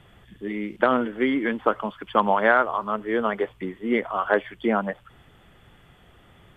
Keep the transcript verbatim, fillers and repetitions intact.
c'est d'enlever une circonscription à Montréal, en enlever une en Gaspésie et en rajouter en Estrie.